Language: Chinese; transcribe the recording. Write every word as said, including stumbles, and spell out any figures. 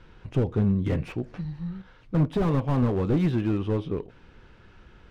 做跟演出。嗯哼。那么这样的话呢，我的意思就是说是